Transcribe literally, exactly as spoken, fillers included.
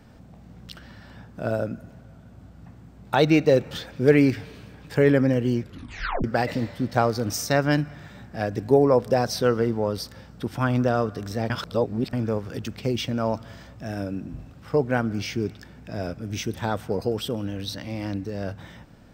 Um, I did a very preliminary back in two thousand seven. Uh, the goal of that survey was to find out exactly what kind of educational um, program we should uh, we should have for horse owners, and uh,